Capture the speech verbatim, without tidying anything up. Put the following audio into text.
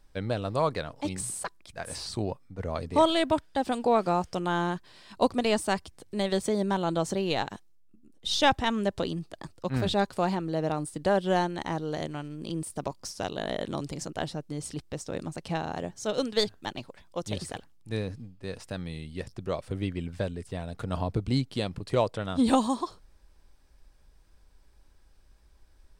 mellandagarna. Och Exakt. In, det är så bra idé. Håll er borta från gågatorna. Och med det sagt, när vi säger mellandagsrea, köp hem det på internet och mm. försök få hemleverans till dörren eller någon instabox eller någonting sånt där så att ni slipper stå i en massa köer. Så undvik människor och trängsel. Det, det stämmer ju jättebra, för vi vill väldigt gärna kunna ha publik igen på teatrarna. Ja.